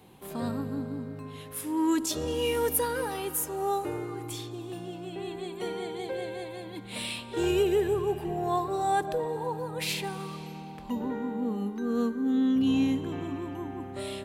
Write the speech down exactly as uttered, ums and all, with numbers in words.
仿佛就在昨天，有过多少朋友